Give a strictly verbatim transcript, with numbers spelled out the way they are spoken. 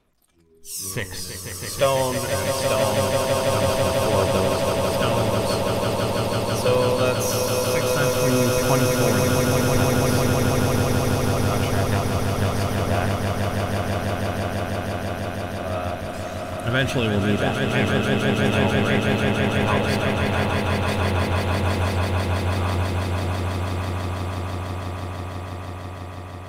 Six stone, stone, four of those stones. So that's six times three, twenty-four. Eventually we'll do that.